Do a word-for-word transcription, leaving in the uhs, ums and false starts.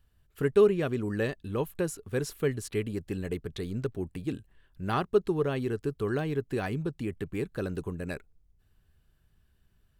பிரிட்டோரியாவில் உள்ள Loftus Versfeld ஸ்டேடியத்தில் நடைபெற்ற இந்தப் போட்டியில் நாற்பத்து ஓராயிரத்து தொள்ளாயிரத்து ஐம்பத்து எட்டு பேர் கலந்து கொண்டனர்.